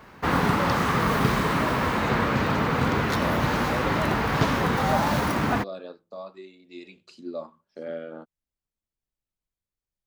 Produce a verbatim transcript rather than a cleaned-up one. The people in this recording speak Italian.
La realtà dei, dei ricchi là, cioè...